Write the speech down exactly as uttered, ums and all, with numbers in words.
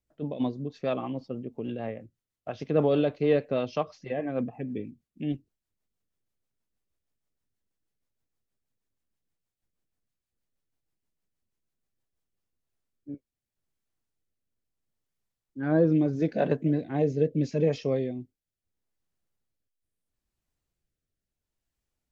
تبقى مظبوط فيها العناصر دي كلها يعني. عشان كده بقول لك هي كشخص يعني انا بحب يعني. مم. عايز مزيكا رتم، عايز رتم سريع شوية.